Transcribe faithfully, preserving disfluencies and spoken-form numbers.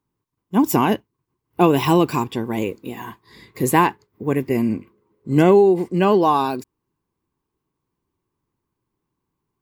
No, it's not. Oh, the helicopter, right. Yeah. Because that would have been no, no logs.